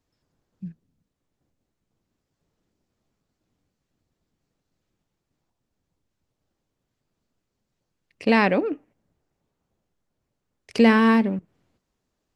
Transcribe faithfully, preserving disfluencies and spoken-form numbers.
음. Claro, claro.